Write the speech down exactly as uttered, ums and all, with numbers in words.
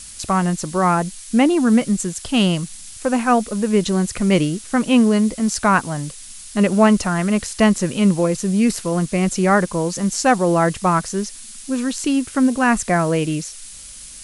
correspondence abroad, many remittances came for the help of the Vigilance Committee from England and Scotland, and at one time an extensive invoice of useful and fancy articles in several large boxes was received from the Glasgow ladies.